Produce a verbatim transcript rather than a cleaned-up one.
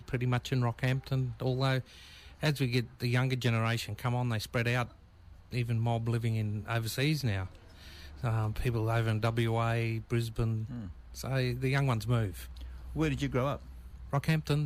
pretty much in Rockhampton, although as we get the younger generation come on, they spread out, even mob living in overseas now. Um, people over in W A, Brisbane, mm. so the young ones move. Where did you grow up? Rockhampton.